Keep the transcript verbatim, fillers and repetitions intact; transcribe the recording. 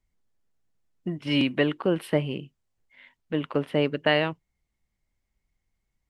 जी बिल्कुल सही। बिल्कुल सही बताया।